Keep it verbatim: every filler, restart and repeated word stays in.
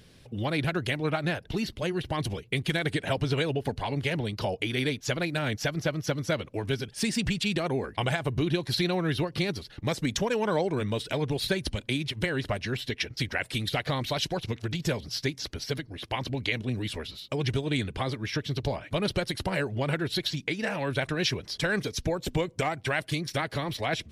one eight hundred gambler dot net. Please play responsibly. In Connecticut, help is available for problem gambling. Call eight eight eight, seven eight nine, seven seven seven seven or visit c c p g dot org. On behalf of Boot Hill Casino and Resort, Kansas, must be twenty-one or older in most eligible states, but age varies by jurisdiction. See DraftKings.com slash sportsbook for details and state-specific responsible gambling resources. Eligibility and deposit restrictions apply. Bonus bets expire one hundred sixty-eight hours after issuance. Terms at sportsbook dot draftkings dot com slash